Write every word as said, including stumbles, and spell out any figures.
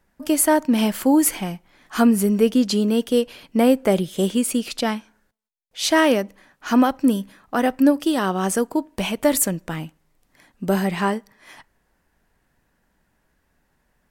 کے ساتھ محفوظ ہیں، ہم زندگی جینے کے نئے طریقے ہی سیکھ جائیں۔ شاید ہم اپنی اور اپنوں کی آوازوں کو بہتر سن پائیں۔ بہرحال